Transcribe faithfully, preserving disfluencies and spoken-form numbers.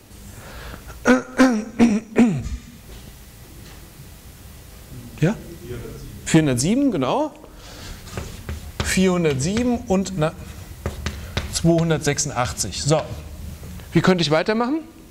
Ja? vierhundertsieben, genau. vierhundertsieben und na, zweihundertsechsundachtzig. So, wie könnte ich weitermachen?